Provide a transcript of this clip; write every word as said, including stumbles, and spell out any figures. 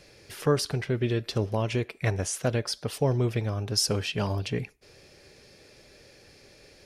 He first contributed to logic and aesthetics before moving on to sociology.